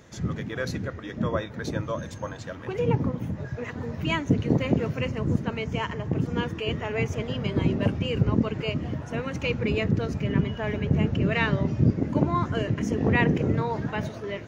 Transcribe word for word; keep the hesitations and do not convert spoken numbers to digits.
Lo que quiere decir que el proyecto va a ir creciendo exponencialmente. ¿Cuál es la, conf la confianza que ustedes le ofrecen justamente a, a las personas que tal vez se animen a invertir, ¿no? Porque sabemos que hay proyectos que lamentablemente han quebrado. ¿Cómo eh, asegurar que no va a suceder